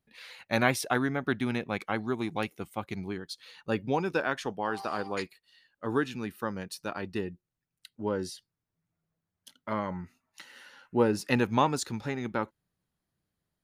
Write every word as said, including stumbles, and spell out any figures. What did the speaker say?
And I s I remember doing it, like, I really like the fucking lyrics. Like, one of the actual bars that I like originally from it that I did was, um, was, "And if mama's complaining about"